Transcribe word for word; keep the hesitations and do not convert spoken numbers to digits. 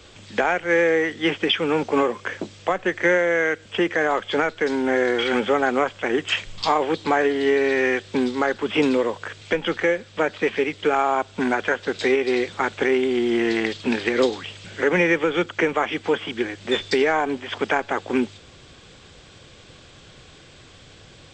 Dar este și un om cu noroc. Poate că cei care au acționat în, în zona noastră aici au avut mai, mai puțin noroc. Pentru că v-ați referit la această tăiere a trei zerouri. Rămâne de văzut când va fi posibil. Despre ea am discutat acum